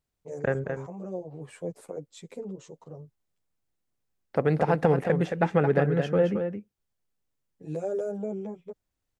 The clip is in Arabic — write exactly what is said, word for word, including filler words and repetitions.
يعني لحمة حلو. حمرا وشوية فرايد تشيكن وشكرا. طب انت طب انت حتى ما حتى ما بتحبش بتحبش اللحمه اللحمه المدهنه المدهنه شويه دي؟ شويه دي؟ لا لا لا لا لا.